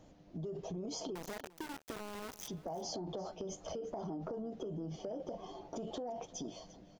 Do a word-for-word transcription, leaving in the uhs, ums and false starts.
De plus, les activités municipales sont orchestrées par un comité des fêtes plutôt actif.